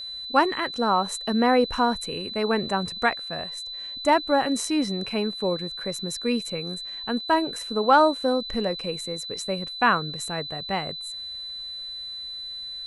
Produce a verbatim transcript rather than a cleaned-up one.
When at last, a merry party, they went down to breakfast, Deborah and Susan came forward with Christmas greetings and thanks for the well-filled pillowcases which they had found beside their beds.